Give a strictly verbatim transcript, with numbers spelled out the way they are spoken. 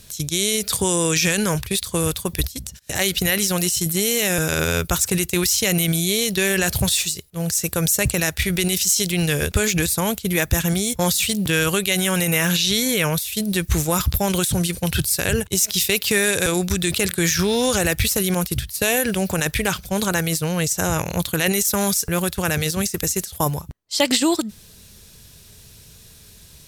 fatiguée, trop jeune, en plus trop trop petite. À Épinal, ils ont décidé, euh, parce qu'elle était aussi anémiée, de la transfuser. Donc c'est comme ça qu'elle a pu bénéficier d'une poche de sang qui lui a permis ensuite de regagner en énergie et ensuite de pouvoir prendre son biberon toute seule. Et ce qui fait que euh, au bout de quelques jours, elle a pu s'alimenter toute seule. Donc on a pu la reprendre à la maison. Et ça, entre la naissance, le retour à la maison, il s'est passé trois mois. Chaque jour,